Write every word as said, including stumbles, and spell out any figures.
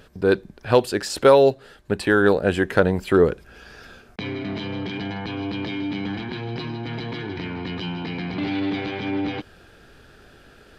that helps expel material as you're cutting through it.